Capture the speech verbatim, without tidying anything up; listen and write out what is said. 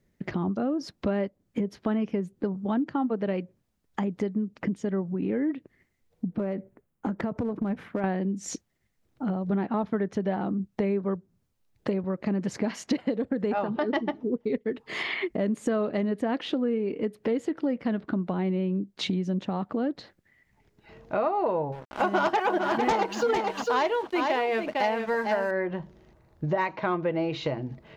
combos, but it's funny because the one combo that I I didn't consider weird, but a couple of my friends, uh, when I offered it to them, they were they were kind of disgusted, or they oh. thought it was weird. And so, and it's actually, it's basically kind of combining cheese and chocolate. Oh, and, I, don't, yeah, actually, actually, I don't think I, don't I have think ever I have heard that combination.